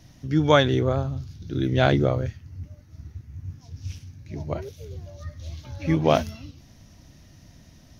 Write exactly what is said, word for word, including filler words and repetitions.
view point လေးပါလူတွေအများကြီးပါပဲ view point view point